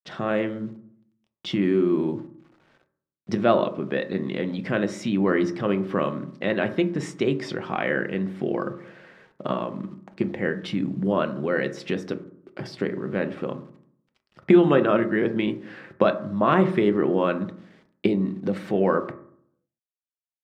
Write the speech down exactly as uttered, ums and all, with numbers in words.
time to develop a bit, and, and you kind of see where he's coming from. And I think the stakes are higher in four um, compared to one, where it's just a, a straight revenge film. People might not agree with me, but my favorite one in the four